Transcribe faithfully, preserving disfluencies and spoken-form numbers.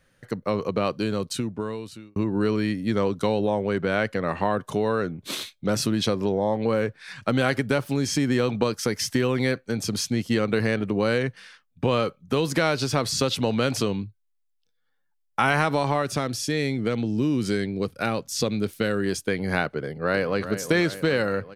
about, you know, two bros who, who really, you know, go a long way back and are hardcore and mess with each other the long way. I mean, I could definitely see the Young Bucks like stealing it in some sneaky, underhanded way, but those guys just have such momentum. I have a hard time seeing them losing without some nefarious thing happening, right? Like, right, if it stays right, fair, right, like,